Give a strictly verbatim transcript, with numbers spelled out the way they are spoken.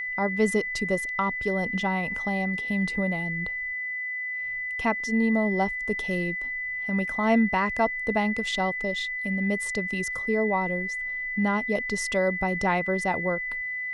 our visit to this opulent giant clam came to an end. Captain Nemo left the cave, and we climbed back up the bank of shellfish in the midst of these clear waters, not yet disturbed by divers at work.